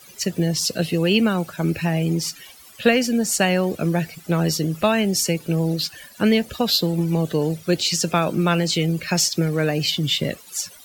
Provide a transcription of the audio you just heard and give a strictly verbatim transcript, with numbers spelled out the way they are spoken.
effectiveness of your email campaigns, closing the sale and recognising buying signals, and the Apostle model, which is about managing customer relationships.